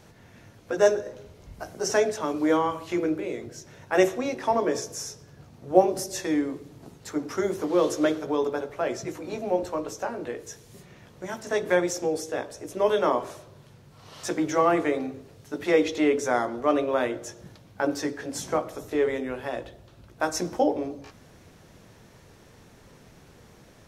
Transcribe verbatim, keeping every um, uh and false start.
But then, at the same time, we are human beings. And if we economists want to, to improve the world, to make the world a better place, if we even want to understand it, we have to take very small steps. It's not enough to be driving to the PhD exam, running late, and to construct the theory in your head. That's important,